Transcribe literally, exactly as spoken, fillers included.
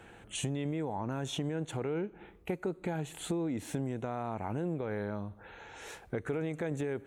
주님이 원하시면 저를 깨끗게 하실 수 있습니다 라는 거예요. 그러니까 이제